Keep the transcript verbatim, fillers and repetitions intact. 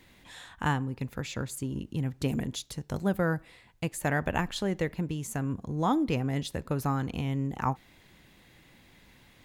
Um, we can for sure see, you know, damage to the liver, et cetera. But actually there can be some lung damage that goes on in alcohol.